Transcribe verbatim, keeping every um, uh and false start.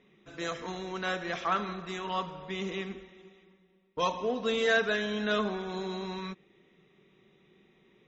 يسبحون بحمد ربهم وقضي بينهم